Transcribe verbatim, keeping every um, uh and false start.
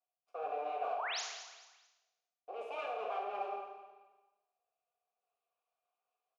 Febrero. Diciembre también.